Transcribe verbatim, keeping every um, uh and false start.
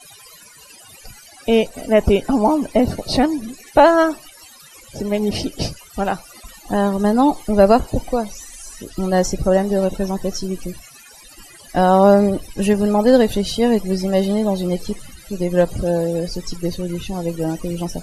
Et la télécommande, elle fonctionne pas. C'est magnifique. Voilà. Alors maintenant, on va voir pourquoi on a ces problèmes de représentativité. Alors, euh, je vais vous demander de réfléchir et de vous imaginer dans une équipe qui développe euh, ce type de solution avec de l'intelligence artificielle.